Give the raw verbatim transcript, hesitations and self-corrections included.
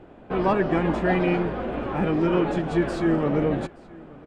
A lot of gun training. I had a little jiu-jitsu, a little